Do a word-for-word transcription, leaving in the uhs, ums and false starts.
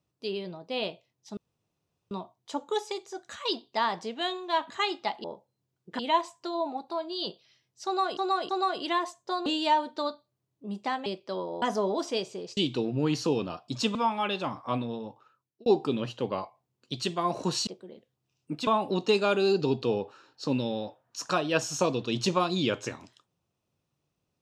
っていうので、その直接描いた、自分が描いたイラストをもとに、その、その、そのイラストのレイアウト、見た目、えっと、画像を生成して。いいと思いそうな。一番あれじゃん。あの、多くの人が一番欲しい。一番お手軽度と、その、使いやすさ度と一番いいやつやん。